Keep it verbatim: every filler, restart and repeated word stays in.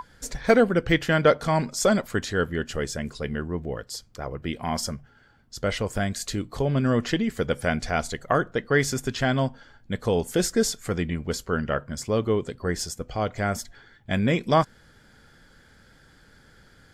Head over to patreon dot com, sign up for a tier of your choice, and claim your rewards. That would be awesome. Special thanks to Coleman Rochity for the fantastic art that graces the channel, Nicole Fiskus for the new Whisper in Darkness logo that graces the podcast, and Nate Loss